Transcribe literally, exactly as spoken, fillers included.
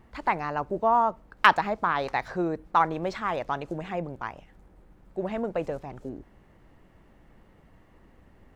ถ้าแต่งงานแล้วกูก็อาจจะให้ไปแต่คือตอนนี้ไม่ใช่อ่ะตอนนี้กูไม่ให้มึงไปกูไม่ให้มึงไปเจอแฟนกู